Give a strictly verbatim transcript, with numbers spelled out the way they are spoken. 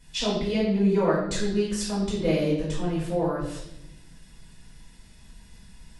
Shall be in New York two weeks from today, the twenty-fourth.